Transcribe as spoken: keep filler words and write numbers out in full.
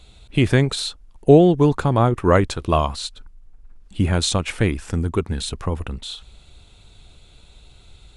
He thinks all will come out right at last. He has such faith in the goodness of Providence.